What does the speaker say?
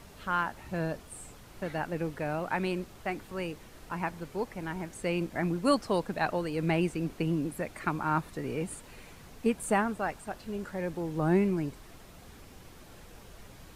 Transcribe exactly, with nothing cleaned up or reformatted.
heart hurts for that little girl. I mean, thankfully, I have the book and I have seen, and we will talk about all the amazing things that come after this. It sounds like such an incredible lonely